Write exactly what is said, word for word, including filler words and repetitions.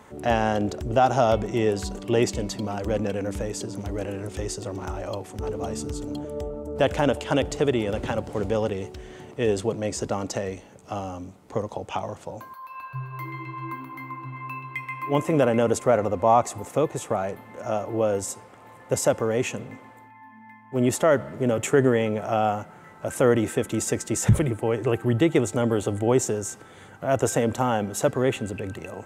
And that hub is laced into my RedNet interfaces, and my RedNet interfaces are my I O for my devices. And that kind of connectivity and that kind of portability is what makes the Dante um, protocol powerful. One thing that I noticed right out of the box with Focusrite uh, was the separation. When you start, you know, triggering uh, a thirty, fifty, sixty, seventy voice, like ridiculous numbers of voices at the same time, separation's a big deal.